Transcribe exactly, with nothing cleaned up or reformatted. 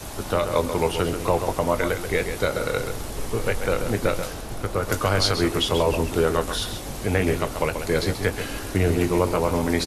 että on tulossa kauppakamarillekin, että, että mitä katsoin, että kahdessa viikossa lausuntoja kaksi neljä kappaletta ja sitten viime viikolla tavannut ministeri